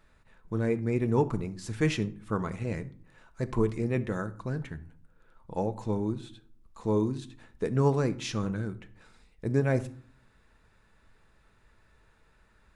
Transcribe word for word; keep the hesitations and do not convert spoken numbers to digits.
When I had made an opening sufficient for my head, I put in a dark lantern, all closed, closed, that no light shone out, and then I